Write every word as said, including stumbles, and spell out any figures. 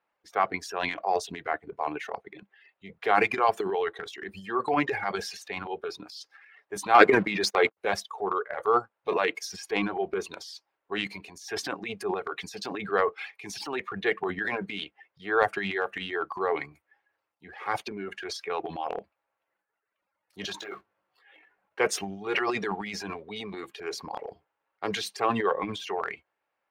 stopping selling, and all of a sudden be back at the bottom of the trough again. You got to get off the roller coaster. If you're going to have a sustainable business, it's not going to be just like best quarter ever, but like sustainable business where you can consistently deliver, consistently grow, consistently predict where you're going to be year after year after year growing. You have to move to a scalable model. You just do. That's literally the reason we moved to this model. I'm just telling you our own story.